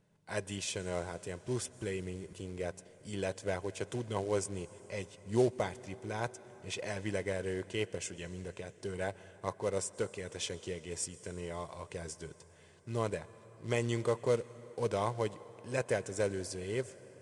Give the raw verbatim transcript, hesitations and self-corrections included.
additional, hát ilyen plusz playmakinget, illetve hogyha tudna hozni egy jó pár triplát, és elvileg erre ő képes ugye mind a kettőre, akkor az tökéletesen kiegészíteni a, a kezdőt. Na de, menjünk akkor oda, hogy letelt az előző év,